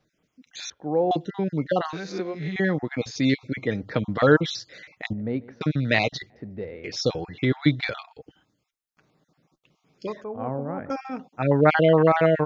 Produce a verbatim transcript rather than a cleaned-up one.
scroll through them. We got a list of them here. We're going to see if we can converse and make some magic today. So here we go. All right. All right, all right, all right.